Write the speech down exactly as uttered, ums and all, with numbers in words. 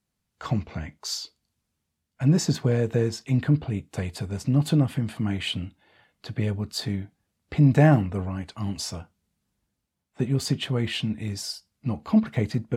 complex. And this is where there's incomplete data. There's not enough information to be able to pin down the right answer. That your situation is not complicated, but